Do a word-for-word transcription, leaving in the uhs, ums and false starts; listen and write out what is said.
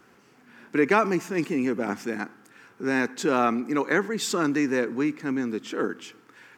But it got me thinking about that, that, um, you know, every Sunday that we come into church,